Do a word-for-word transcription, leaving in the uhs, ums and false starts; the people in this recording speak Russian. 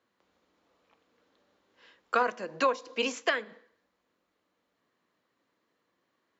карта дождь перестань